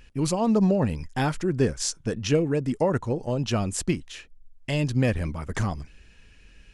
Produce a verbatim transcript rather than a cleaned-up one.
It was on the morning after this that Joe read the article on John's speech and met him by the common.